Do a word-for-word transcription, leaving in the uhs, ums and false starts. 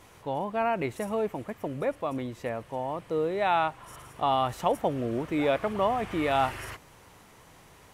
Có gara để xe hơi, phòng khách, phòng bếp và mình sẽ có tới à, à, sáu phòng ngủ. Thì à, trong đó anh chị à,